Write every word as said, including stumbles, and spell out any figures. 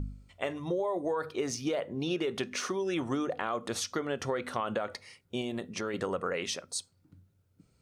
And more work is yet needed to truly root out discriminatory conduct in jury deliberations.